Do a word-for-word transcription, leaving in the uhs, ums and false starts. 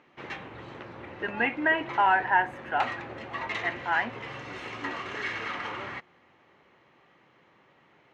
The midnight hour has struck, and I